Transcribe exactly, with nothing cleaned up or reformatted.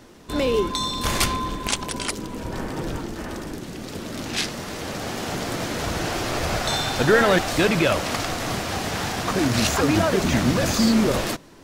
Me. Adrenaline, good to go. Crazy son of a bitch, you're messing me up.